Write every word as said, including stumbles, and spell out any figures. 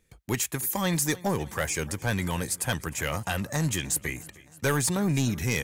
which defines the oil pressure depending on its temperature and engine speed. There is no need here